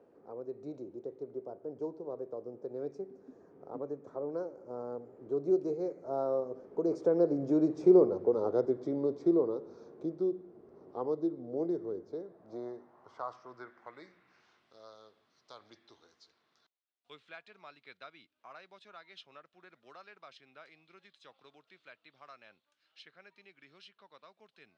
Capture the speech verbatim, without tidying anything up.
আমাদের DD detective department যৌথভাবে তদন্তে নেমেছে। আমাদের ধারণা, যদিও দেহে কোনো এক্সটার্নাল ইনজুরি ছিল না, কোনো আঘাতের চিহ্ন ছিল না, কিন্তু আমাদের মনে হয়েছে যে শ্বাসরোধের ফলেই তার মৃত্যু হয়েছে। ওই ফ্ল্যাটের মালিকের দাবি, আড়াই বছর আগে সোনারপুরের বোড়ালের বাসিন্দা ইন্দ্রজিৎ চক্রবর্তী ফ্ল্যাটটি ভাড়া নেন। সেখানে তিনি গৃহশিক্ষকতাও করতেন।